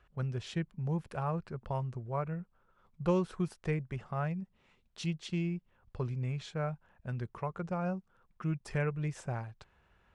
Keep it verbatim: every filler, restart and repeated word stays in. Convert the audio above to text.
When the ship moved out upon the water, those who stayed behind, Gigi, Polynesia, and the crocodile, grew terribly sad.